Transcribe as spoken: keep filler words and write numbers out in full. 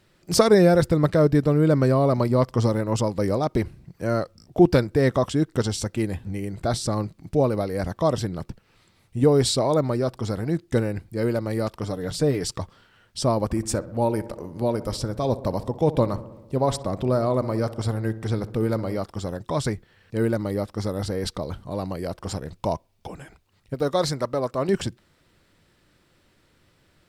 Sarjan järjestelmä käytiin tuon ylemmän ja alemman jatkosarjan osalta jo läpi. Kuten T kaksikymmentäyksi niin tässä on puolivälierä-karsinnat, joissa alemman jatkosarjan ykkönen ja ylemmän jatkosarjan seiska saavat itse valita, valita sen, että aloittavatko kotona, ja vastaan tulee alemman jatkosarjan ykköselle tuo ylemmän jatkosarjan kasi, ja ylemmän jatkosarjan seiskalle alemman jatkosarjan kakkonen. Ja tuo karsinta pelataan yksi